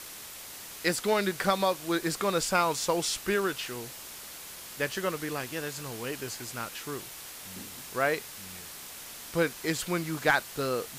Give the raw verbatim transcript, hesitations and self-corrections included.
it's going to come up with, it's going to sound so spiritual that you're going to be like, yeah, there's no way this is not true. Mm-hmm. Right? Mm-hmm. But it's when you got the